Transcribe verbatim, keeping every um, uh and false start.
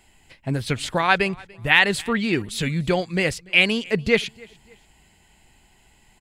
And the subscribing, that is for you, so you don't miss any addition.